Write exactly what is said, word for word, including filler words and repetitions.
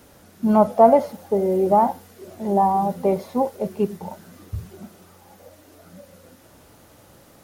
Notable superioridad la de su equipo.